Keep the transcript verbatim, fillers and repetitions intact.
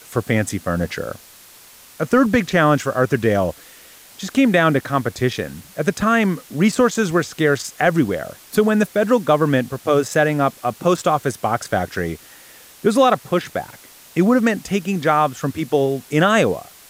for fancy furniture. A third big challenge for Arthur Dale just came down to competition. At the time, resources were scarce everywhere. So when the federal government proposed setting up a post office box factory, there was a lot of pushback. It would have meant taking jobs from people in Iowa,